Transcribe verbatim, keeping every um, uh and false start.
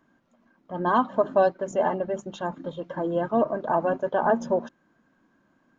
Danach verfolgte sie eine wissenschaftliche Karriere und arbeitete als Hochschulprofessorin.